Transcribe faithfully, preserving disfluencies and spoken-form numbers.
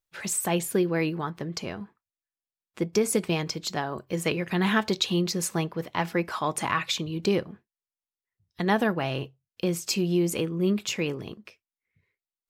precisely where you want them to. The disadvantage, though, is that you're going to have to change this link with every call to action you do. Another way is to use a Linktree link.